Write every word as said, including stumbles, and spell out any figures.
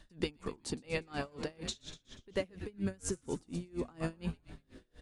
have been cruel to me in my old age, but they have been merciful to you, Ione.